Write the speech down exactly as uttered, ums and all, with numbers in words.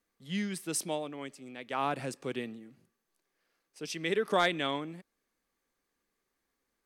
use the small anointing that God has put in you. So she made her cry known.